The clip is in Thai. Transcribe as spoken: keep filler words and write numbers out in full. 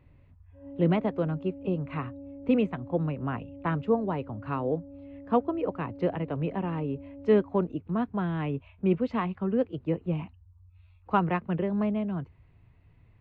หรือแม้แต่ตัวน้องกิฟต์เองค่ะที่มีสังคมใหม่ๆตามช่วงวัยของเขาเขาก็มีโอกาสเจออะไรต่อมีอะไรเจอคนอีกมากมายมีผู้ชายให้เขาเลือกอีกเยอะแยะความรักมันเรื่องไม่แน่นอน